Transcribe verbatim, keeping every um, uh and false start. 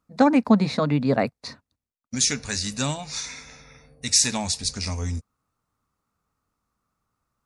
dans les conditions du direct. Monsieur le Président, Excellence, puisque j'envoie une